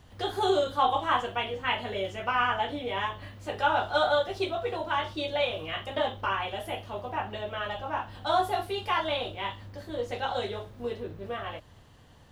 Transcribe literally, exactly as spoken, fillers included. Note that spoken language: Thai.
ก็คือเขาก็พาฉันไปที่ชายทะเลใช่ป่ะแล้วทีเนี้ยฉันก็แบบเออเออก็คิดว่าไปดูพระอาทิตย์อะไรอย่างเงี้ยก็เดินไปแล้วเสร็จเขาก็แบบเดินมาแล้วก็แบบเออเซลฟี่กันอะไรอย่างเงี้ยก็คือฉันก็เออยกมือถือขึ้นมาเลย